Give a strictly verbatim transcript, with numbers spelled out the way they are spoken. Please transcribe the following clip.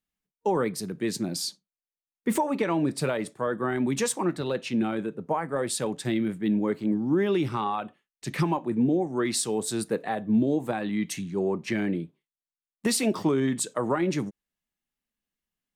or exit a business. Before we get on with today's program, we just wanted to let you know that the Buy Grow Sell team have been working really hard to come up with more resources that add more value to your journey. This includes a range of